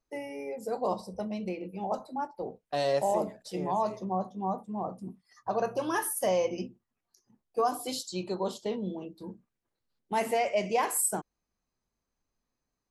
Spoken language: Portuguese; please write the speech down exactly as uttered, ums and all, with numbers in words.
Deus, eu gosto também dele, viu? Um ótimo ator. É, sim, sim, Ótimo, assim. ótimo, ótimo, ótimo, ótimo. Agora tem uma série que eu assisti, que eu gostei muito, mas é, é de ação.